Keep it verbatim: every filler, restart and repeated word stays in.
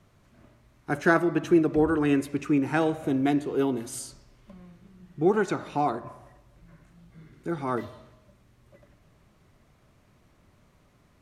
I've traveled between the borderlands between health and mental illness. Borders are hard. They're hard.